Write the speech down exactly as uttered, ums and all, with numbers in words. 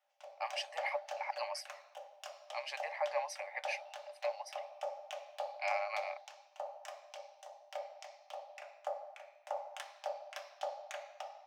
انا مش هدير حد لحاجه مصري، انا مش هدير حاجه مصري، ما بحبش الافلام المصري. انا